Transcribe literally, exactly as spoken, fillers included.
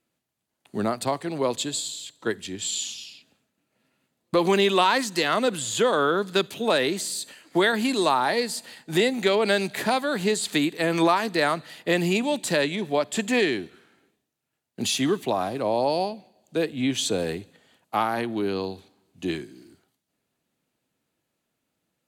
We're not talking Welch's grape juice. But when he lies down, observe the place where he lies, then go and uncover his feet and lie down, and he will tell you what to do. And she replied, all that you say, I will do.